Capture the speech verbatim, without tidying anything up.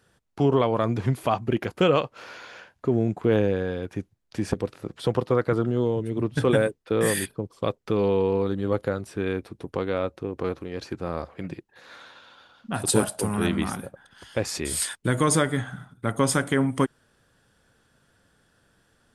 pur lavorando in fabbrica, però comunque ti, ti sei portato, sono portato a casa il mio, il mio gruzzoletto, mi sono fatto le mie vacanze, tutto pagato, ho pagato l'università, quindi Ma sotto quel certo, punto non è di vista, male. eh sì. La cosa che, la cosa che un po'